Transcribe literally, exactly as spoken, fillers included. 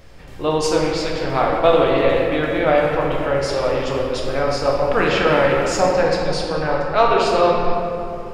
Level seventy-six or higher. By the way, yeah, in beer review, I am from Ukraine, so I usually mispronounce stuff. I'm pretty sure I sometimes mispronounce other stuff.